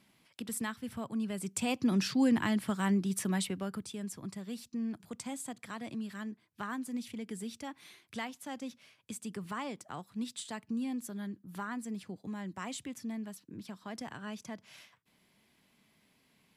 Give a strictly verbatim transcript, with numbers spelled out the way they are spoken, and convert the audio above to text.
Gibt es nach wie vor Universitäten und Schulen allen voran, die zum Beispiel boykottieren zu unterrichten. Protest hat gerade im Iran wahnsinnig viele Gesichter. Gleichzeitig ist die Gewalt auch nicht stagnierend, sondern wahnsinnig hoch. Um mal ein Beispiel zu nennen, was mich auch heute erreicht hat.